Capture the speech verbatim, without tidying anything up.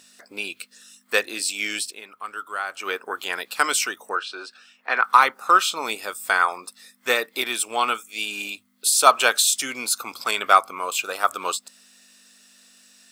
technique that is used in undergraduate organic chemistry courses. And I personally have found that it is one of the subjects students complain about the most, or they have the most